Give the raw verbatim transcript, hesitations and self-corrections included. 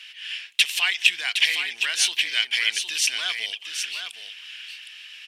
to fight through that pain and wrestle through that pain at this level,